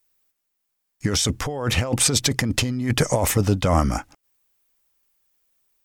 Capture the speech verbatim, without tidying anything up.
Your support helps us to continue to offer the Dharma.